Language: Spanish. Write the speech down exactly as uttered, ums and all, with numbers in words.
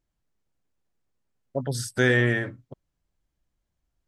No, pues este,